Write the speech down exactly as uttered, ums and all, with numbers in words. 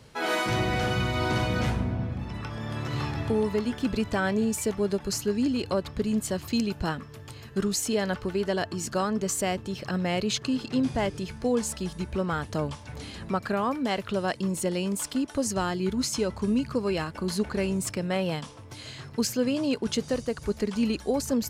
V Veliki Britaniji se bodo poslovili od princa Filipa. Rusija napovedala izgon desetih ameriških in petih poljskih diplomatov. Macron, Merklova in Zelenski pozvali Rusijo k umiku vojakov z ukrajinske meje. V Sloveniji v četrtek potrdili osemsto